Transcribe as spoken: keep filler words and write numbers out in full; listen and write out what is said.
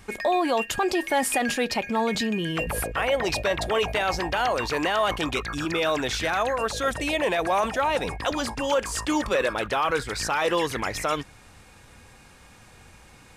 with all your twenty-first century technology needs. I only spent twenty thousand dollars and now I can get email in the shower or surf the internet while I'm driving. I was bored stupid at my daughter's recitals and my son's